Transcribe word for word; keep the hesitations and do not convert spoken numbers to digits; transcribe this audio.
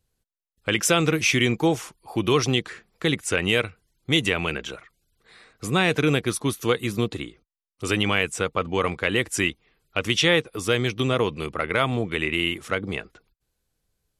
Александр Щуренков – художник, коллекционер, медиаменеджер. Знает рынок искусства изнутри, занимается подбором коллекций, отвечает за международную программу галереи «Фрагмент».